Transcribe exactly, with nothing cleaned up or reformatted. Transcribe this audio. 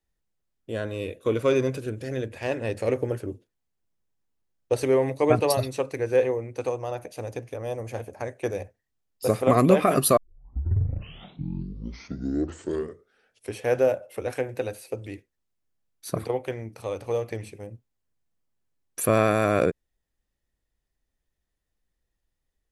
يعني كواليفايد ان انت تمتحن الامتحان هيدفعوا لك هم الفلوس. بس بيبقى مقابل فاهم، صح. طبعا شرط جزائي، وان انت تقعد معانا سنتين كمان ومش عارف ايه حاجات كده يعني. بس في صح، ما الاول وفي عندهم حق الاخر بصراحة. الشهور في في شهاده في الاخر انت اللي هتستفاد بيها. انت صح. ممكن تاخ- تاخدها وتمشي، فاهم. ف